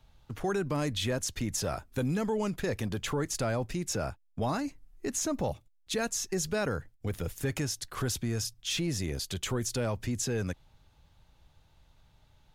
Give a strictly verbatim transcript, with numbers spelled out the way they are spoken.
Supported by Jets Pizza, the number one pick in Detroit-style pizza. Why? It's simple. Jets is better. With the thickest, crispiest, cheesiest Detroit-style pizza in the